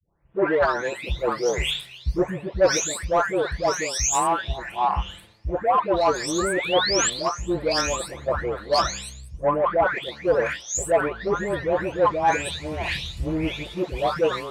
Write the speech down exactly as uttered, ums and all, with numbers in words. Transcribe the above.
Good morning, Mister This is because the compressor is switching on and off. It's also why reading the compressor must be done when the compressor is running. One more fact to consider is that when switching doesn't go bad in the can, we need to keep electric